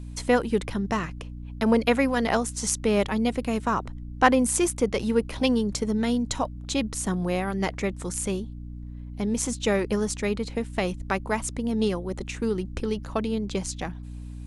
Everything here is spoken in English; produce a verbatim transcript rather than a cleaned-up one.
felt you'd come back, and when everyone else despaired, I never gave up, but insisted that you were clinging to the main top jib somewhere on that dreadful sea. And Missus Joe illustrated her faith by grasping Emile with a truly Pillicodian gesture.